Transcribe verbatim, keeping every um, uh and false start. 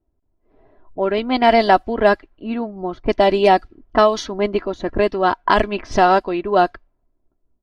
Oroimenaren lapurrak, hiru mosketariak, Kao Sumendiko sekretua, Armix sagako hiruak...